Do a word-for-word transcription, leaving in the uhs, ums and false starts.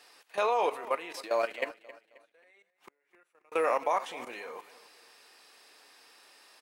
Hello everybody, it's the L I Gamer. Today we're here for another unboxing video.